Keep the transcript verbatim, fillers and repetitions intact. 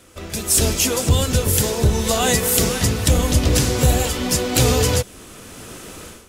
It's such a wonderful life.